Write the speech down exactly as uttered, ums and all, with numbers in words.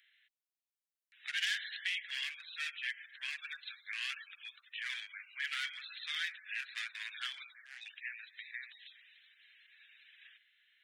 I've been asked to speak on the subject, the providence of God in the book of Job, and when I was assigned this, I thought, how in the world can this be handled?